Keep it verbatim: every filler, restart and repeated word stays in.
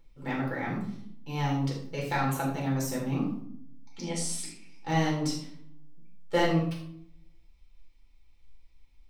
mammogram, and they found something, I'm assuming. Yes. And then